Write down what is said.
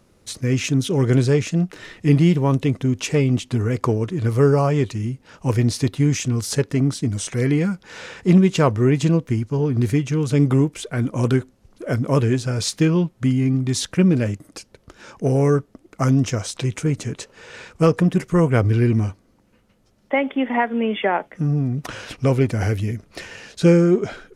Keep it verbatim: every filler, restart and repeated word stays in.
Nations organization, indeed wanting to change the record in a variety of institutional settings in Australia, in which Aboriginal people, individuals and groups and other and others are still being discriminated or unjustly treated. Welcome to the program, Ililma. Thank you for having me, Jacques. Mm, lovely to have you. So,